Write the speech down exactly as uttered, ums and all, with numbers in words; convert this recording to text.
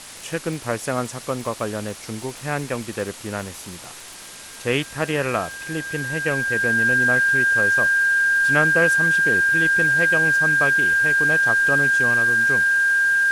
최근 발생한 사건과 관련해 중국 해안경비대를 비난했습니다. 제이 타리엘라 필리핀 해경 대변인은 이날 트위터에서 지난달 삼십일 필리핀 해경 선박이 해군의 작전을 지원하던 중